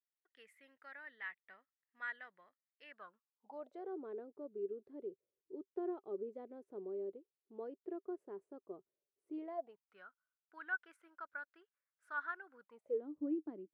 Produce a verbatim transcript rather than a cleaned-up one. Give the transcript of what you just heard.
କେଶିଙ୍କର ଲାଟ, ମାଲବ ଏବଂ ଗୁର୍ଜରମାନଙ୍କ ବିରୁଦ୍ଧରେ ଉତ୍ତର ଅଭିଯାନ ସମୟରେ ମୈତ୍ରକ ଶାସକ ଶିଳାଦିତ୍ୟ ପୁଲକେଶୀଙ୍କ ପ୍ରତି ସହାନୁଭୂତିଶୀଳ ହୋଇପାରିଥିଲେ।